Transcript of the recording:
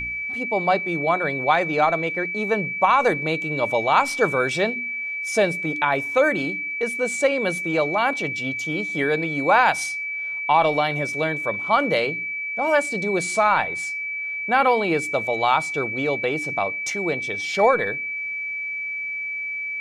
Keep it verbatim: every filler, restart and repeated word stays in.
People might be wondering why the automaker even bothered making a Veloster version, since the i thirty is the same as the Elantra G T here in the U S. Autoline has learned from Hyundai, it all has to do with size. Not only is the Veloster wheelbase about two inches shorter,